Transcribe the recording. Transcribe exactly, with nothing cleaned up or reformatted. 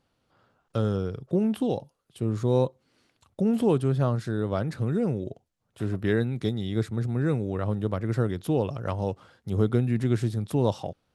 呃，工作就是说，工作就像是完成任务，就是别人给你一个什么什么任务，然后你就把这个事儿给做了，然后你会根据这个事情做得好